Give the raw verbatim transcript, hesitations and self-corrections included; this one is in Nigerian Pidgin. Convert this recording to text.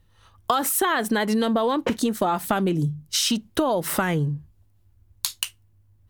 Osas na the number one pikin for our family. She tall fine.